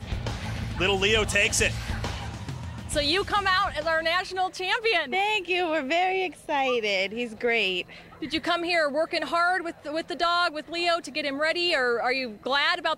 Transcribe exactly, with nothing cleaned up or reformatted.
Little Leo takes it. So you come out as our national champion. Thank you. We're very excited. He's great. Did you come here working hard with the, with the dog, with Leo, to get him ready, or are you glad about